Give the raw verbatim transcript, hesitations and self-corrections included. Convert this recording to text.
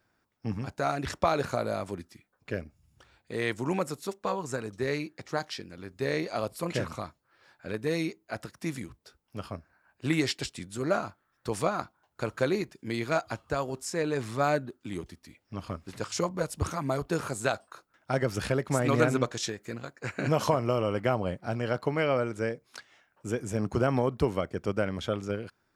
אתה נכפה עליך לעבוד איתי. כן. ולעומת זאת, soft power זה על ידי attraction, על ידי הרצון שלך, על ידי אטרקטיביות. נכון. לי יש תשתית זולה, טובה, כלכלית, מהירה, אתה רוצה לבד להיות איתי. נכון. ותחשוב בעצמך מה יותר חזק. אגב, זה חלק מהעניין... סנוד על זה בקשה, כן רק? נכון, לא, לא, לגמרי. אני רק אומר, אבל זה, זה, זה נקודה מאוד טובה, כי אתה יודע, למשל, זה